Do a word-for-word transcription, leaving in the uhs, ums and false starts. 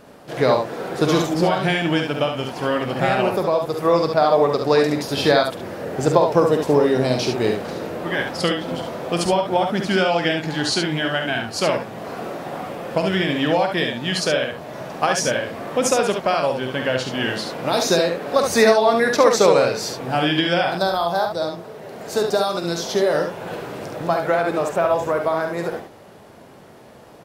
Go. So, so just so one hand width above the throat of the paddle. Hand width above the throat of the paddle where the blade meets the shaft is about perfect for where your hand should be. Okay, so let's walk walk me through that all again because you're sitting here right now. So from the beginning, you walk in, you say, I say, what size of paddle do you think I should use? And I say, let's see how long your torso is. And how do you do that? And then I'll have them sit down in this chair. You mind grabbing those paddles right behind me?